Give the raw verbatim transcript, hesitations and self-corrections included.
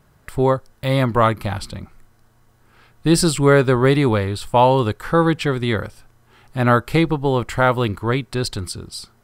for A M broadcasting. This is where the radio waves follow the curvature of the Earth and are capable of traveling great distances.